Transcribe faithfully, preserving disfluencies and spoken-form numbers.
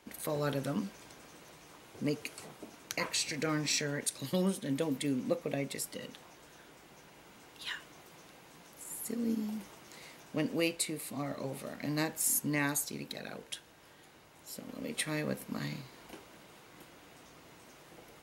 fall out of them. Make extra darn sure it's closed, and don't do, look what I just did. Yeah. Silly. Went way too far over, and that's nasty to get out. So let me try with my